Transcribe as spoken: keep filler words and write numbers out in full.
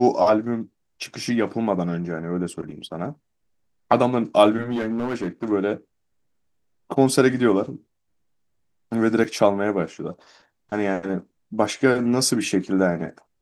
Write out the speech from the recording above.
Bu albüm çıkışı yapılmadan önce hani öyle söyleyeyim sana. Adamların albümü yayınlama şekli böyle konsere gidiyorlar ve direkt çalmaya başlıyorlar. Hani yani başka nasıl bir şekilde hani